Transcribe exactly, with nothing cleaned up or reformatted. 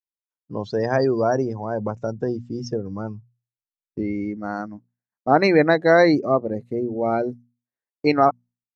no se deja ayudar y joder, es bastante difícil, hermano. Sí, mano. Mano, y ven acá y, ah, pero es que igual, y no